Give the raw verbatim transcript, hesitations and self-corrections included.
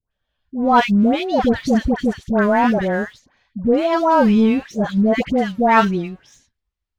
Like many other synthesis parameters, they allow use of negative values.